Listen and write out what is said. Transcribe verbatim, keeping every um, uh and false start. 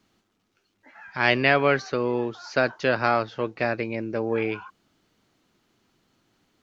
I never saw such a house for getting in the way.